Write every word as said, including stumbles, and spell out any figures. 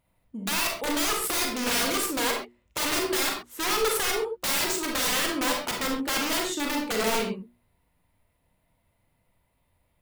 ड उन्नीस सौ बयालीस में तमन्ना फिल्म संग पार्श्वगायन में अपन करियर शुरू करें।